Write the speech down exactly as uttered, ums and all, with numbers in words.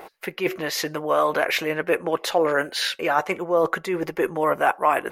forgiveness in the world, actually, and a bit more tolerance. Yeah, I think the world could do with a bit more of that right